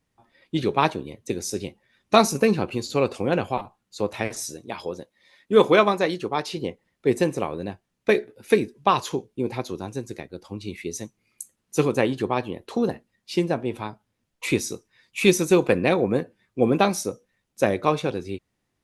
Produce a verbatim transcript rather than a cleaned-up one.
一九八九年这个事件，当时邓小平说了同样的话，说台死人压活人。因为胡耀邦在一九八七年被政治老人呢被废罢黜，因为他主张政治改革，同情学生。之后在一九八九年突然心脏病发去世，去世之后本来我们我们当时在高校的这些